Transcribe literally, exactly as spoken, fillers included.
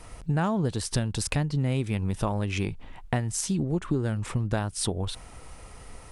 Now let us turn to Scandinavian mythology and see what we learn from that source.